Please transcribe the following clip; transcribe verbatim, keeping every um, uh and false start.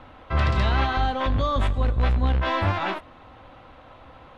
Hallaron dos cuerpos muertos al